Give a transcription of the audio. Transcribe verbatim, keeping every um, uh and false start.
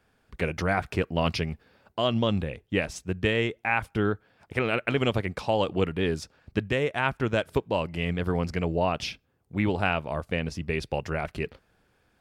We've got a draft kit launching on Monday. Yes, the day after. I, can't, I don't even know if I can call it what it is. The day after that football game everyone's going to watch, we will have our fantasy baseball draft kit